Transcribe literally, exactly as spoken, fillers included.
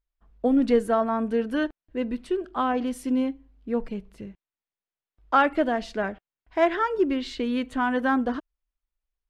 Onu cezalandırdı ve bütün ailesini yok etti. Arkadaşlar, herhangi bir şeyi Tanrı'dan daha